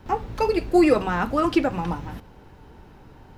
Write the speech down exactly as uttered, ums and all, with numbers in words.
เอ้าก็กูอยู่กับหมากูต้องคิดแบบหมาหมา